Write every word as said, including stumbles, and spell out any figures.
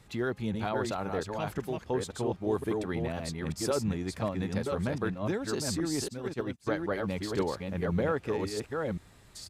European powers out of their comfortable post-Cold War victory nets, and suddenly the continent has remembered there's a serious military threat right next door, and America is